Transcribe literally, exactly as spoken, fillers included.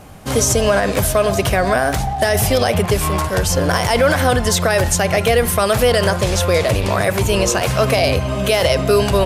This thing when I'm in front of the camera, that I feel like a different person. I, I don't know how to describe it. It's like I get in front of it and nothing is weird anymore. Everything is like, okay, get it, boom, boom.